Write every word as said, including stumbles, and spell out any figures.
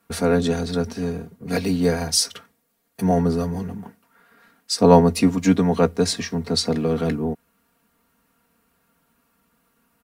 به فرج حضرت ولی عصر امام زمانمون، سلامتی وجود مقدسشون، تسلی قلب